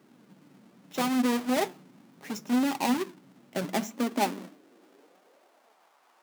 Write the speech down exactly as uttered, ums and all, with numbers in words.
Zhang Ruhe, Christina Ong, and Esther Tan.